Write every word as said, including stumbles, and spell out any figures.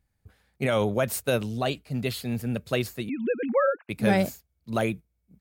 you know, what's the light conditions in the place that you live and work? Because right. light